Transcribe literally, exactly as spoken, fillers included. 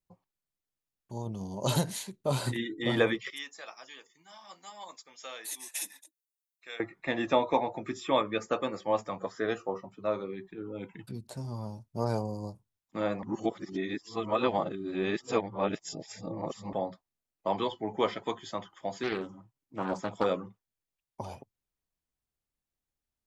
Oh non. Et et il avait crié, tu sais, à la radio, il a fait: «Non, non!» un truc comme ça et tout. Que quand il était encore en compétition avec Verstappen, à ce moment-là, c'était encore serré, je crois, au championnat avec, heu, avec lui. Putain, ouais, ouais, ouais. Ouais, non, gros, c'est c'est malheureux, hein, et c'est on va aller ça ça ça me rendre. L'ambiance, pour le coup, à chaque fois que c'est un truc français, heu, l'ambiance incroyable. Ouais.